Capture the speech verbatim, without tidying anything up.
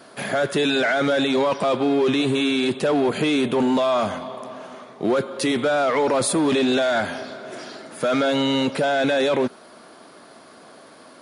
صحة العمل وقبوله توحيد الله واتباع رسول الله، فمن كان يرجو